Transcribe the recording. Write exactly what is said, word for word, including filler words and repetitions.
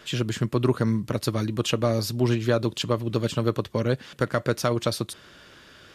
żebyśmy pod ruchem pracowali, bo trzeba zburzyć wiadukt, trzeba wybudować nowe podpory. P K P cały czas od